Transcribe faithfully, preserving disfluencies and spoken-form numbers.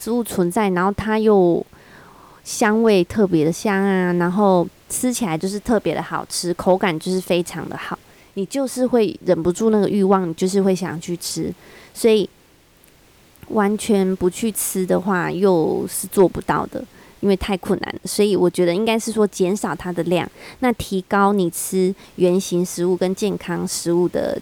植物存在，然后它又香味特别的香啊，然后吃起来就是特别的好吃，口感就是非常的好，你就是会忍不住那个欲望，你就是会想去吃。所以完全不去吃的话又是做不到的，因为太困难了。所以我觉得应该是说减少它的量，那提高你吃原型食物跟健康食物的